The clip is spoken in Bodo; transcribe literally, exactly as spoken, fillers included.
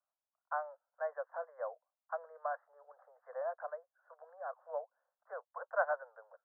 आं नायजाबसालियाव आंनि मासिनि उनथिं जिरायना थानाय सुबुंनि आखुआव जोबोद रागा जोंदोंमोन।